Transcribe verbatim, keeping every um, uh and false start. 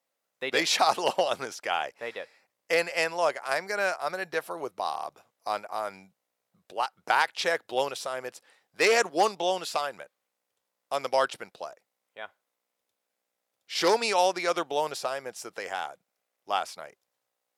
They did. They shot low on this guy. They did. And and look, I'm gonna I'm gonna differ with Bob on on black, back check blown assignments. They had one blown assignment on the Marchment play. Yeah. Show me all the other blown assignments that they had last night.